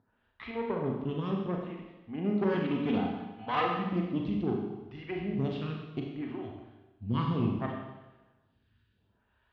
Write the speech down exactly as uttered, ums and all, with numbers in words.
ক্ষীণতর প্রবাল প্রাচীর মিনিকয়ের লোকেরা মালদ্বীপে কথিত দ্বিবেহী ভাষার একটি রূপ মাহল ভাষা